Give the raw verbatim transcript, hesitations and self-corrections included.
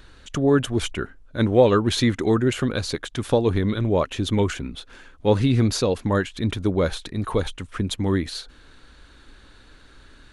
towards Worcester, and Waller received orders from Essex to follow him and watch his motions, while he himself marched into the west in quest of Prince Maurice.